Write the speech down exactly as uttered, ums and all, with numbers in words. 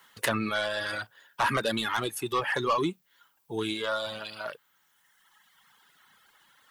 كان آه، احمد امين عامل فيه دور حلو قوي و